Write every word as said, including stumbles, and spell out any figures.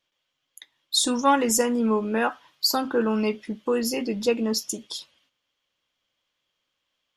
Souvent les animaux meurent sans que l'on ait pu poser de diagnostic.